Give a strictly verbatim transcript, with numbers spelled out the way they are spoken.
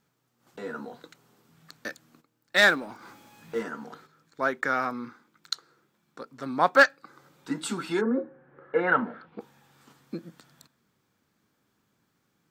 Animal. A- animal. Animal. Like, um, the, the Muppet? Didn't you hear me? Animal.